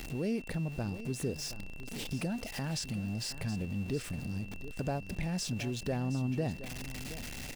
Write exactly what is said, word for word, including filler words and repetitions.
The way it come about was this. He got to asking us, kind of indifferent like, about the passengers down on deck.